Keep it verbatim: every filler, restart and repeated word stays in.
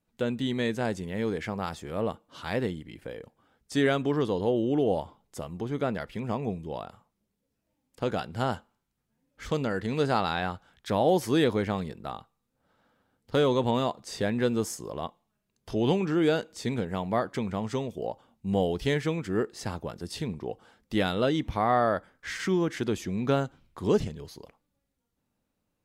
但弟妹再几年又得上大学了，还得一笔费用。既然不是走投无路，怎么不去干点平常工作呀？他感叹说，哪儿停得下来呀？找死也会上瘾的。他有个朋友前阵子死了，普通职员，勤恳上班，正常生活，某天升职，下馆子庆祝，点了一盘奢侈的熊肝，隔天就死了。